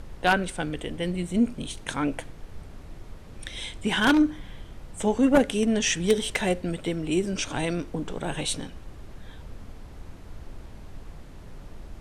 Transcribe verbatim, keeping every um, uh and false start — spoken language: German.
gar nicht vermitteln, denn sie sind nicht krank. Sie haben vorübergehende Schwierigkeiten mit dem Lesen, Schreiben und oder Rechnen.